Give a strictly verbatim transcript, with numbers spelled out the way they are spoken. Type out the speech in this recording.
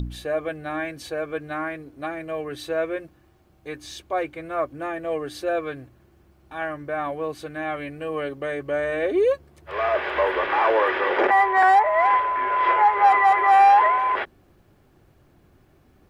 seven, nine, seven, nine, nine over seven. It's spiking up. nine over seven. Ironbound, Wilson Avenue, Newark, baby. Last about an hour ago.